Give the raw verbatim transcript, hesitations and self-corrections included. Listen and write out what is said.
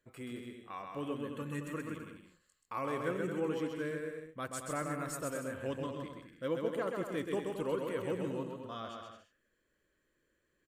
a podobne, to netvrdím. Ale je veľmi dôležité mať správne nastavené hodnoty. Lebo pokiaľ ty v tej top trojke hodnot máš